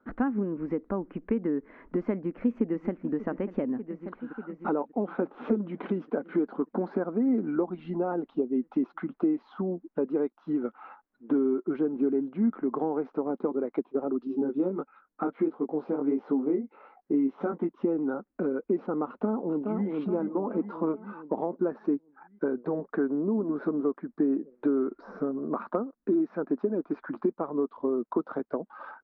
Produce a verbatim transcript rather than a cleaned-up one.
Enfin, vous ne vous êtes pas occupé de, de celle du Christ et de celle de Saint-Étienne. Alors, en fait, celle du Christ a pu être conservée. L'original qui avait été sculpté sous la directive de Eugène Viollet-le-Duc, le grand restaurateur de la cathédrale au dix-neuvième, a pu être conservé et sauvé. Et Saint-Étienne euh, et Saint-Martin ont dû finalement être remplacés. Euh, donc, nous, nous sommes occupés de Saint-Martin et Saint-Étienne a été sculpté par notre co-traitant